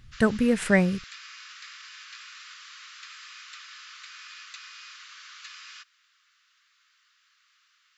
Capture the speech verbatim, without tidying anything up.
Don't be afraid.